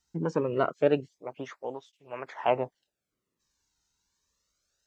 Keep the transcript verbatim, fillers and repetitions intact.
مثلا لا خارج مفيش خالص، ما عملتش حاجة.